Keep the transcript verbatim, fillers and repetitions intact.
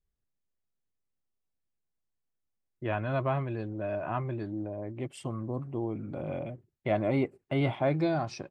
يعني انا بعمل ال اعمل الجبسون بورد وال يعني اي اي حاجه عشان